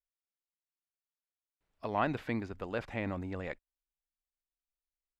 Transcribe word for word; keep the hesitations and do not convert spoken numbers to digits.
Align the fingers of the left hand on the iliac